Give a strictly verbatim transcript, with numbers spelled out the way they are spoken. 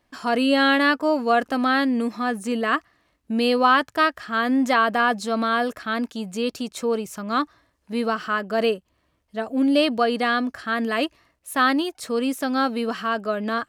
हरियाणाको वर्तमान नुह जिल्ला मेवातका खानजादा जमाल खानकी जेठी छोरीसँग विवाह गरे र उनले बैराम खानलाई सानी छोरीसँग विवाह गर्न